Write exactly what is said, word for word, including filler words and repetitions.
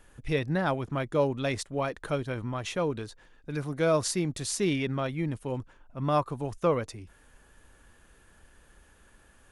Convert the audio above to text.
appeared now with my gold-laced white coat over my shoulders, the little girl seemed to see in my uniform a mark of authority.